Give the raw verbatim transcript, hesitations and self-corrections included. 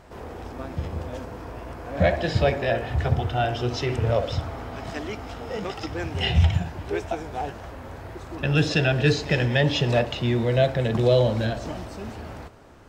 Practice like that a couple times. Let's see if it helps. And listen, I'm just going to mention that to you. We're not going to dwell on that.